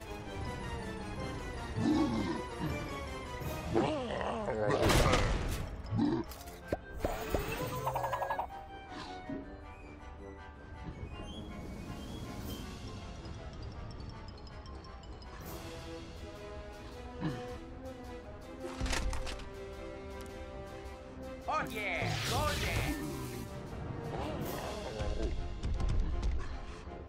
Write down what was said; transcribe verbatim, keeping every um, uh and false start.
Oh yeah, go there.